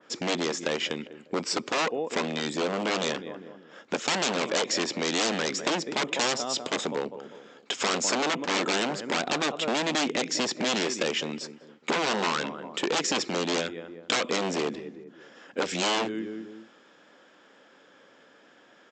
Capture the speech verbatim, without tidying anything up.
Media station, with support from New Zealand On Air. The funding of Access Media makes these podcasts possible. To find similar programs by other community access media stations, go online to access media dot n z. If you